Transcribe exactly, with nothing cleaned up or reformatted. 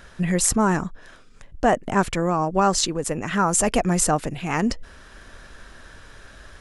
and her smile. But after all, while she was in the house, I kept myself in hand.